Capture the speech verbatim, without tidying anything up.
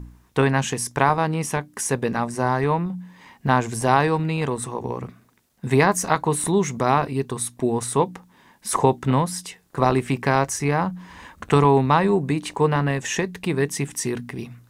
To je naše správanie sa k sebe navzájom, náš vzájomný rozhovor. Viac ako služba je to spôsob, schopnosť, kvalifikácia, ktorou majú byť konané všetky veci v cirkvi.